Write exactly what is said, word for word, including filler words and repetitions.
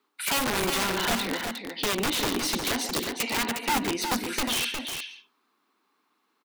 Following John Hunter, he initially suggested it have cavities with fish.